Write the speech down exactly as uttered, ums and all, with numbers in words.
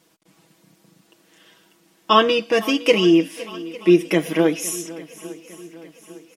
Oni byddi gryf, bydd gyfrwys.